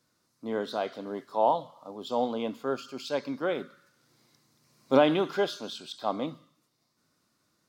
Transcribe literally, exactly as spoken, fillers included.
Near as I can recall, I was only in first or second grade. But I knew Christmas was coming.